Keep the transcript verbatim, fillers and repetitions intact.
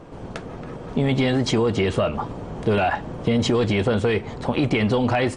因为今天是期货结算嘛，对不对？今天期货结算，所以从一点钟开始